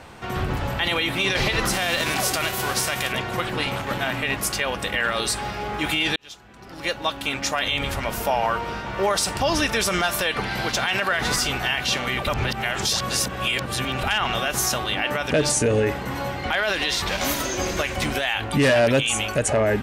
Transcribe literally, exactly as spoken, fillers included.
Anyway, you can either hit its head and then stun it for a second and quickly uh, hit its tail with the arrows. You can either just get lucky and try aiming from afar, or supposedly there's a method, which I never actually seen in action, where you come and just, just I mean, I don't know, that's silly. I'd rather That's just, silly. I'd rather just, uh, like, do that. Yeah, that's, aiming. that's how I